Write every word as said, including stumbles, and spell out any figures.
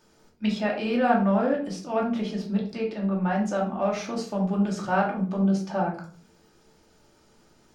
Michaela Noll ist ordentliches Mitglied im Gemeinsamen Ausschuss von Bundesrat und Bundestag.